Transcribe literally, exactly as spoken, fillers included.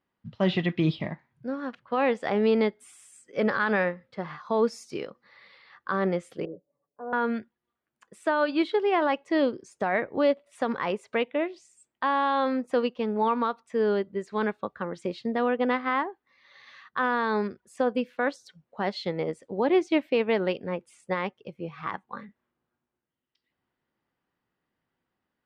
Pleasure to be here. No, of course. I mean, it's an honor to host you, honestly. Um, so usually I like to start with some icebreakers, um, so we can warm up to this wonderful conversation that we're gonna have. Um, so the first question is, what is your favorite late night snack if you have one?